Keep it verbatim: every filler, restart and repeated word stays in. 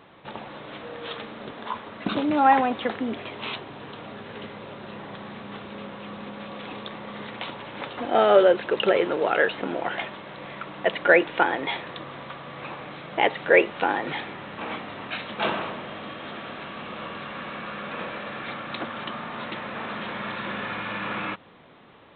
You know I want your feet. Oh, let's go play in the water some more. That's great fun. That's great fun.